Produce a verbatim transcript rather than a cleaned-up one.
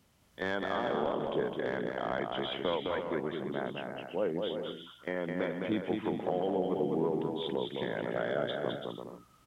And I loved it, and I just felt like it was a magical place, and met people from all over the world in Slocan, and I asked them,